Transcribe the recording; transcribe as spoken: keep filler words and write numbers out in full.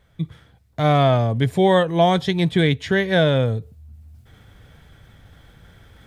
uh, before launching into a trade. Uh,